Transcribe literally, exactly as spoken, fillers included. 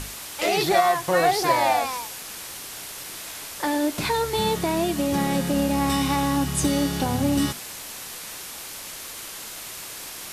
Asia Versus. Oh, tell me, baby, why did I have to fall in?